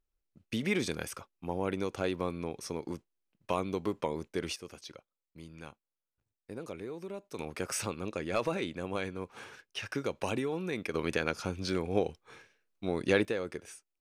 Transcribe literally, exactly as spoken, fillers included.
ビビるじゃないですか。周りの対バンのそのバンド物販を売ってる人たちがみんな。え、なんかレオドラッドのお客さんなんかやばい名前の客がバリおんねんけどみたいな感じのをもうやりたいわけです。